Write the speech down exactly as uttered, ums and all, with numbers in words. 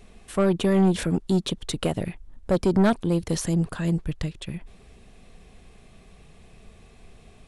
for journeyed from Egypt together, but did not leave the same kind protector.